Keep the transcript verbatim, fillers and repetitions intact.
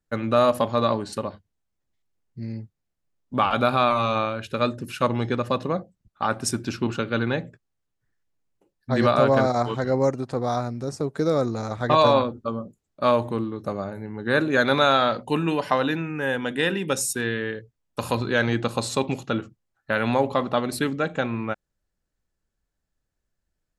كان ده فرهدة قوي الصراحة. مم. بعدها اشتغلت في شرم كده فترة، قعدت ست شهور شغال هناك. دي حاجة بقى كانت تبع حاجة برضو تبع هندسة وكده ولا حاجة اه تانية؟ طبعا. اه كله طبعا، يعني المجال، يعني انا كله حوالين مجالي، بس تخص... يعني تخصصات مختلفة. يعني الموقع بتاع بني سويف ده كان